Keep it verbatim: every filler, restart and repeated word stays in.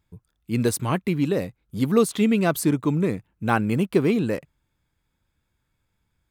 இந்த ஸ்மார்ட் டிவில இவ்ளோ ஸ்ட்ரீமிங் ஆப்ஸ் இருக்கும்னு நான் நினைக்கவே இல்ல.